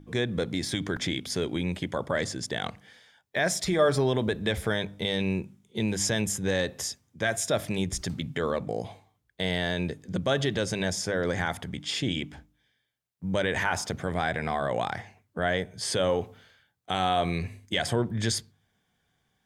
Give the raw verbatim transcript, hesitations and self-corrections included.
good, but be super cheap so that we can keep our prices down. S T R is a little bit different in in the sense that that stuff needs to be durable. And the budget doesn't necessarily have to be cheap, but it has to provide an R O I, right? So, um, yeah, so we're just